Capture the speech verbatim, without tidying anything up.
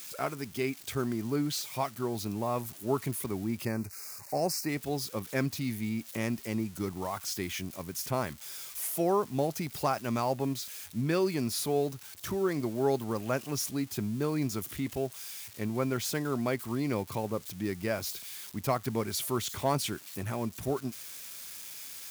Out of the gate, Turn Me Loose, Hot Girls in Love, Working for the Weekend, all staples of M T V and any good rock station of its time. Four multi-platinum albums, millions sold, touring the world relentlessly to millions of people. And when their singer Mike Reno called up to be a guest, we talked about his first concert and how important